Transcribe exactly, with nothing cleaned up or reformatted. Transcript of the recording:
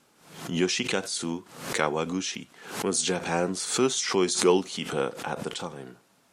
Yoshikatsu Kawaguchi was Japan's first-choice goalkeeper at the time.